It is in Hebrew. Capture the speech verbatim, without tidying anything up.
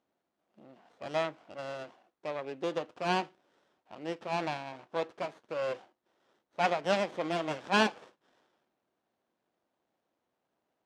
שלום, טוב, אבידוד אותך, אני כאן לפודקאסט צו הדרך שומר מרחק.